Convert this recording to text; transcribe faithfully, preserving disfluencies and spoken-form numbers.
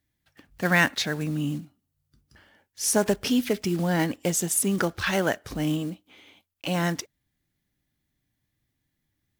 The Rancher, we mean. So the P fifty-one is a single pilot plane, and